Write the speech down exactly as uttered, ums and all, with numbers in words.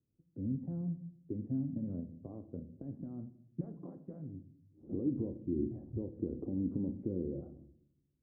Beantown? Beantown? Anyway, Boston. Thanks, John. Next question. Hello, Prof G. It's Oscar calling from Australia.